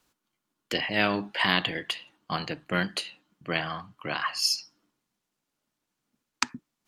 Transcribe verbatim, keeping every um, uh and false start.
The hail pattered on the burnt brown grass.